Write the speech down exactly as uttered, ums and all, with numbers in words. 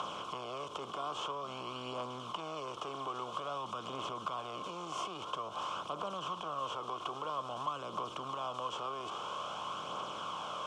en este caso y en qué está involucrado Patricio Canel. Insisto, acá nosotros nos acostumbramos, mal acostumbramos, ¿sabes?